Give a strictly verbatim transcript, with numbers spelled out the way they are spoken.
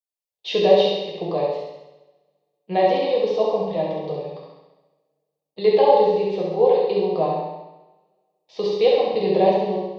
чудачить и пугать. На дереве высоком прятал домик. Летал резвиться в горы и луга. С успехом передразнивал